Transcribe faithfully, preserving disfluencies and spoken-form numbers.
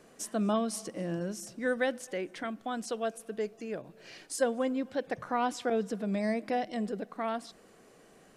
the most is, you're a red state, Trump won, so what's the big deal? So when you put the crossroads of America into the cross